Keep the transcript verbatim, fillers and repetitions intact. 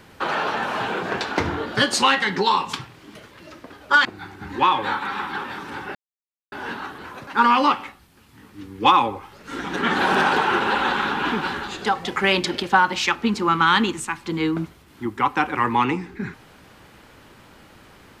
It's like a glove. I... Wow. How do I look? Wow. Doctor Crane took your father shopping to Armani this afternoon. You got that at Armani?